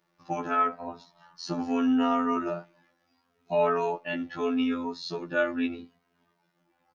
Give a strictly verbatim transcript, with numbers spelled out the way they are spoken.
Fodarkos, Savonarola, Paulo Antonio Soderini.